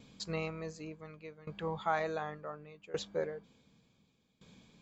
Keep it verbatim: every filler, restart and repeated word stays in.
Its name is even given to high land or nature spirit.